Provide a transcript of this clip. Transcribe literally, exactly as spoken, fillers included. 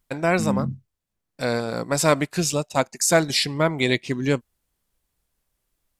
Ben de her zaman eee, mesela bir kızla taktiksel düşünmem gerekebiliyor.